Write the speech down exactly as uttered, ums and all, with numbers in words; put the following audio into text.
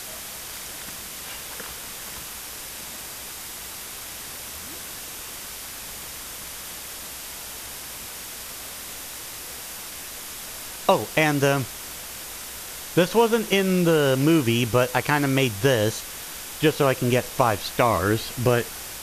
Oh, and um, this wasn't in the movie, but I kind of made this just so I can get five stars. But